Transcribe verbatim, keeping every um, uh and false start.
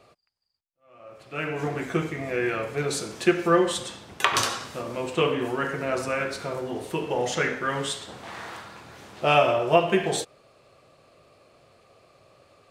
Today we're going to be cooking a uh, venison tip roast. Uh, most of you will recognize that. It's kind of a little football shaped roast. Uh, a lot of people